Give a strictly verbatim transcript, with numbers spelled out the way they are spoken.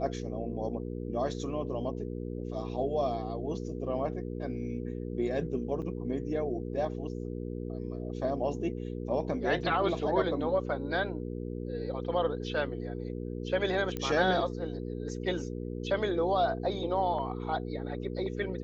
اكشن او المغامره. لو عايز تقول إن هو دراماتيك، فهو وسط الدراماتيك كان بيقدم برضه كوميديا وبتاع في وسط. فاهم قصدي؟ فهو كان يعني انت بيقدم عاوز كل حاجه تقول ان كان هو فنان آه، يعتبر شامل، يعني شامل هنا مش معناه شامل. قصدي ال- السكيلز، شامل اللي هو اي نوع ح- يعني هتجيب اي فيلم